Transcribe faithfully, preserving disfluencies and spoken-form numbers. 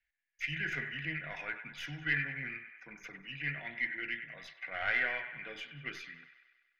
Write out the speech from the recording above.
Viele Familien erhalten Zuwendungen von Familienangehörigen aus Praia und aus Übersee.